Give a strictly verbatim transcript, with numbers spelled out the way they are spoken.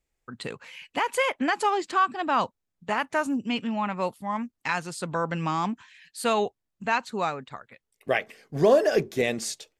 or two. That's it. And that's all he's talking about. That doesn't make me want to vote for him as a suburban mom. So that's who I would target. Right. Run against